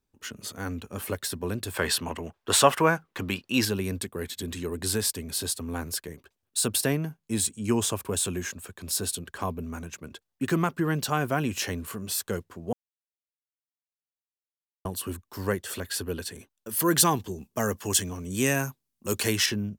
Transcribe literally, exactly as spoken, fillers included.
options and a flexible interface model, the software can be easily integrated into your existing system landscape. Substain is your software solution for consistent carbon management. You can map your entire value chain from scope one with great flexibility. For example, by reporting on year, location,